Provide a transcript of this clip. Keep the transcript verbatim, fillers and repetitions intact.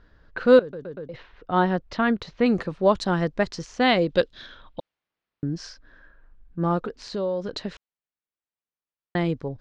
could if I had time to think of what I had better say, but all at once Margaret saw that her father was unable.